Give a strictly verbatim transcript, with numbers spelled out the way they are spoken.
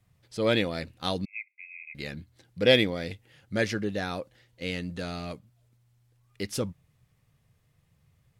So anyway, I'll again. But anyway, measured it out, and uh, it's a